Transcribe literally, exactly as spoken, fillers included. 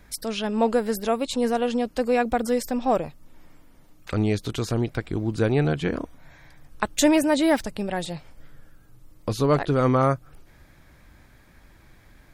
Jest to, że mogę wyzdrowieć niezależnie od tego, jak bardzo jestem chory. A nie jest to czasami takie łudzenie nadzieją? A czym jest nadzieja w takim razie? Osoba, tak. która ma